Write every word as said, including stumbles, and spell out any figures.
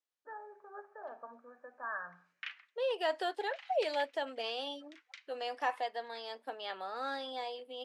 E com você? Como que você tá? Amiga, tô tranquila também. Tomei um café da manhã com a minha mãe, aí vim